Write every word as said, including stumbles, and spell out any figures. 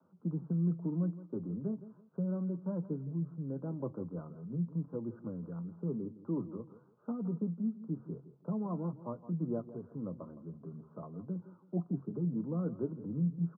girişimimi kurmak istediğimde çevremdeki herkes bu işin neden batacağını, niçin çalışmayacağını söyleyip durdu. Sadece bir kişi tamamen farklı bir yaklaşımla bana geri dönüş sağladı. O kişi de yıllardır benim iş